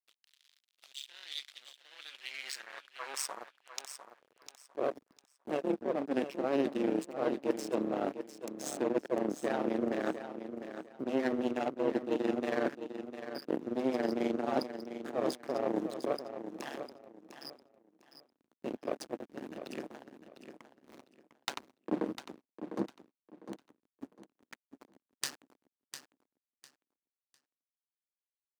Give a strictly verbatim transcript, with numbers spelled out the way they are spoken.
I think what I'm going to try to do is try to get some uh, get some silicone down in there. May or may not be able to get in there. It may or may not cause problems. But I think that's what I'm going to do.